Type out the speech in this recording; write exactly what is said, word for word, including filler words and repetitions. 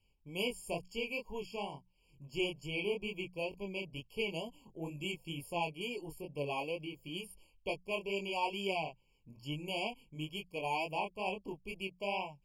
में सच्चे गै खुश आं जे जेड़े भी विकल्प में दिक्खे न उंदी फीसा गी उस दलाले दी फीस टक्कर देने आह्ली ऐ जि'न्नै मिगी कराए दा घर तुप्पी दित्ता ऐ।